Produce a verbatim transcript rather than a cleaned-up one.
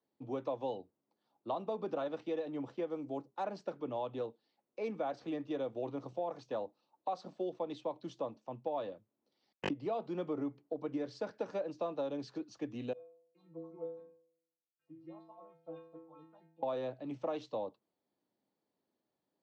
Botawil. Landboubedrywighede in die omgewing word ernstig benadeel en werksgeleenthede word in gevaar gestel as gevolg van die swak toestand van paaie. Die D A doen 'n beroep op 'n deursigtige instandhoudingsskedule paaie in die Vrystaat.